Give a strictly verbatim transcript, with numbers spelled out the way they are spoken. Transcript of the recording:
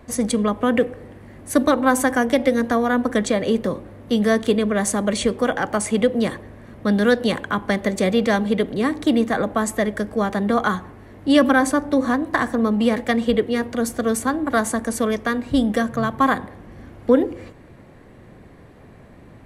sejumlah produk. Sempat merasa kaget dengan tawaran pekerjaan itu, hingga kini merasa bersyukur atas hidupnya. Menurutnya, apa yang terjadi dalam hidupnya kini tak lepas dari kekuatan doa. Ia merasa Tuhan tak akan membiarkan hidupnya terus-terusan merasa kesulitan hingga kelaparan. Pun,